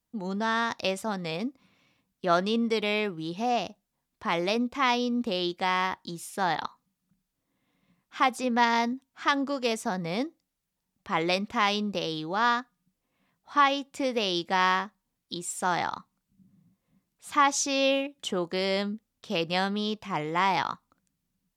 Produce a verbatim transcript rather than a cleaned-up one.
문화에서는 연인들을 위해 발렌타인데이가 있어요. 하지만 한국에서는 발렌타인데이와 화이트데이가 있어요. 사실 조금 개념이 달라요.